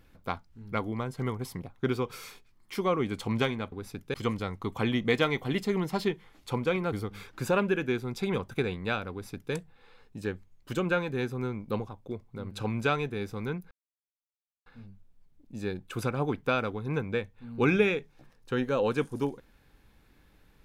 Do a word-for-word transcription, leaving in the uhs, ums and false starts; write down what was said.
라고만 음. 설명을 했습니다. 그래서 추가로 이제 점장이나 보고 했을 때 부점장 그 관리 매장의 관리 책임은 사실 점장이나 그래서 그 사람들에 대해서는 책임이 어떻게 돼 있냐라고 했을 때 이제 부점장에 대해서는 넘어갔고 그다음에 음. 점장에 대해서는 음. 이제 조사를 하고 있다라고 했는데 음. 원래 저희가 어제 보도